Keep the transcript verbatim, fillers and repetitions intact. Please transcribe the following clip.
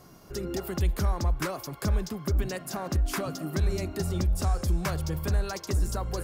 Think different than call my bluff. I'm coming through ripping that Tonka truck. You really ain't this and you talk too much. Been feeling like this since I was